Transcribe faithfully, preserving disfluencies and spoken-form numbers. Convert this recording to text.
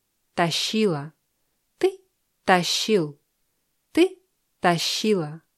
тащила, ты тащил, ты тащила.